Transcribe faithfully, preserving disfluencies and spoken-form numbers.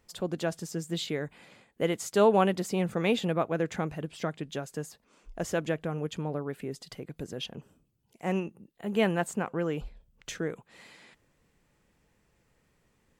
told the justices this year that it still wanted to see information about whether Trump had obstructed justice, a subject on which Mueller refused to take a position. And again, that's not really true.